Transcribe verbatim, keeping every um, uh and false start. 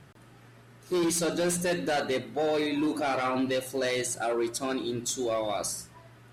He suggested that the boy look around the place and return in two hours.